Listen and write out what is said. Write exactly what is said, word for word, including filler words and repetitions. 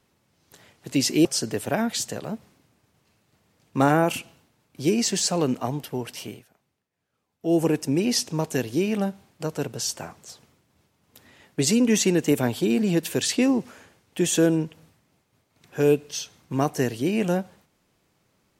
Het is eerst ze de vraag stellen, maar Jezus zal een antwoord geven over het meest materiële dat er bestaat. We zien dus in het evangelie het verschil tussen het materiële